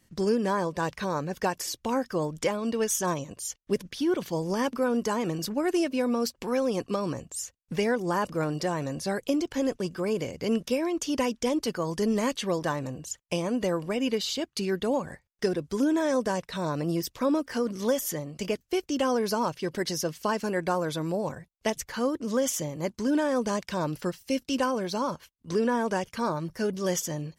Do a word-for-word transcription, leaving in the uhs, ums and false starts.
Blue Nile dot com have got sparkle down to a science with beautiful lab-grown diamonds worthy of your most brilliant moments. Their lab-grown diamonds are independently graded and guaranteed identical to natural diamonds, and they're ready to ship to your door. Go to Blue Nile dot com and use promo code LISTEN to get fifty dollars off your purchase of five hundred dollars or more. That's code LISTEN at Blue Nile dot com for fifty dollars off. Blue Nile dot com, code LISTEN.